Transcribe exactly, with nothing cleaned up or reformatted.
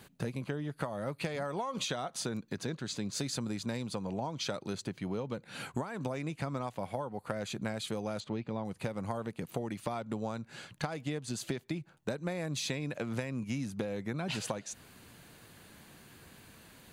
taking care of your car. Okay, our long shots, and it's interesting to see some of these names on the long shot list, if you will, but Ryan Blaney coming off a horrible crash at Nashville last week, along with Kevin Harvick at forty-five to one. Ty Gibbs is fifty. That man, Shane Van Gisbergen, and I just like